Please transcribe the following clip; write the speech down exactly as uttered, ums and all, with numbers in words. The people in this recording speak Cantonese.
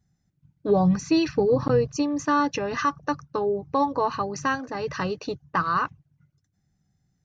黃師傅去尖沙咀黑德道幫個後生仔睇跌打